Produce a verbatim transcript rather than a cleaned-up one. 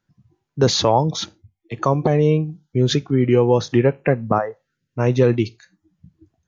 The song's accompanying music video was directed by Nigel Dick.